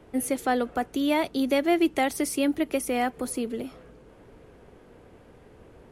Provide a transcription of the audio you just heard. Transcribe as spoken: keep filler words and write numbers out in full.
encefalopatía y debe evitarse siempre que sea posible.